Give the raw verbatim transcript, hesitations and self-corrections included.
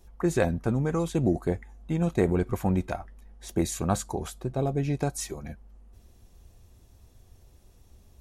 Presenta numerose buche di notevole profondità, spesso nascoste dalla vegetazione.